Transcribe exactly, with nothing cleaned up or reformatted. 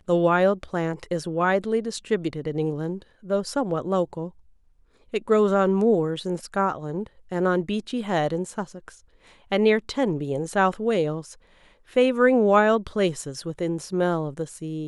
The wild plant is widely distributed in England, though somewhat local. It grows on moors in Scotland and on Beachy Head in Sussex, and near Tenby in South Wales, favoring wild places within smell of the sea.